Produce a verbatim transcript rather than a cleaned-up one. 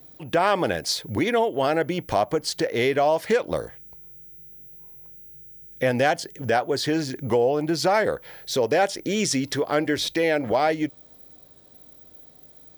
dominance. We don't want to be puppets to Adolf Hitler. And that's that was his goal and desire. So that's easy to understand why you